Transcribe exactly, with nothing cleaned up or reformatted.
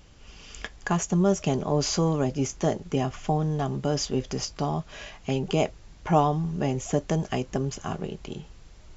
customers can also register their phone numbers with the store and get prompted when certain items are ready